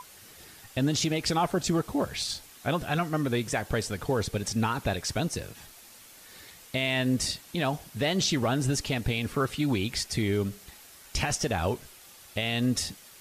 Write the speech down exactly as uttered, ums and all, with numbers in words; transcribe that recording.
And then she makes an offer to her course. I don't I don't remember the exact price of the course, but it's not that expensive. And, you know, then she runs this campaign for a few weeks to test it out and